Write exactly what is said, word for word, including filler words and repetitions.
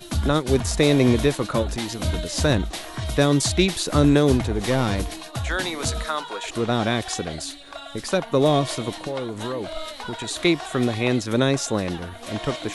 Notwithstanding the difficulties of the descent, down steeps unknown to the guide, the journey was accomplished without accidents, except the loss of a coil of rope, which escaped from the hands of an Icelander and took the